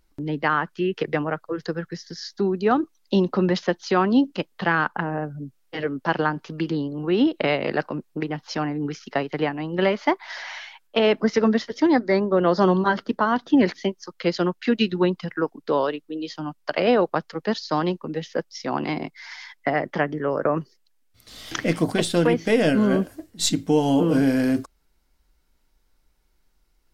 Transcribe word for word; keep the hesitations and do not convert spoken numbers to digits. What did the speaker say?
nei dati che abbiamo raccolto per questo studio, in conversazioni che tra uh, per parlanti bilingui, eh, la combinazione linguistica italiano-inglese, e queste conversazioni avvengono, sono multiparty, nel senso che sono più di due interlocutori, quindi sono tre o quattro persone in conversazione eh, tra di loro. Ecco, questo, questo repair mm, si può mm. eh,